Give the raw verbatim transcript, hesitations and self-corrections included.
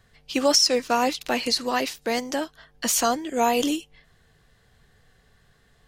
He was survived by his wife Brenda, a son, Riley.